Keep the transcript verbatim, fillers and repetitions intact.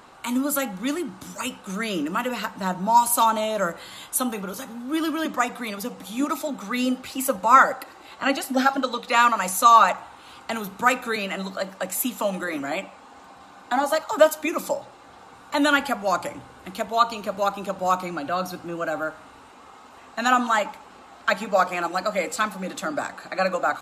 And it was like really bright green. It might have had moss on it or something, but it was like really, really bright green. It was a beautiful green piece of bark. And I just happened to look down and I saw it, and it was bright green and looked like, like seafoam green, right? And I was like, oh, that's beautiful. And then I kept walking. I kept walking, kept walking, kept walking. My dog's with me, whatever. And then I'm like, I keep walking and I'm like, okay, it's time for me to turn back. I gotta go back home.